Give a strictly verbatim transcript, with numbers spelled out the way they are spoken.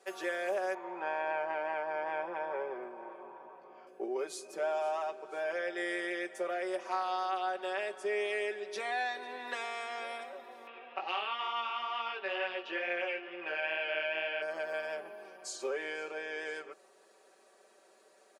جنة واستقبلت ريحانة الجنة. أنا جنة تصير